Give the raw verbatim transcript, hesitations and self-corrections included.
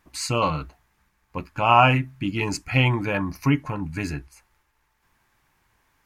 absurd, but Guy begins paying them frequent visits.